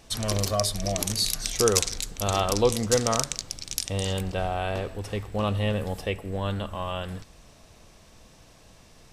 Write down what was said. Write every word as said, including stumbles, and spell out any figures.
It's one of those awesome ones. It's true. Uh, Logan Grimnar, and uh, we'll take one on him, and we'll take one on